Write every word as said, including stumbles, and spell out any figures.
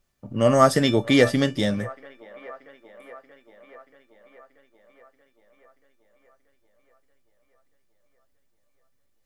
No nos hace ni coquilla, ¿sí me entiendes?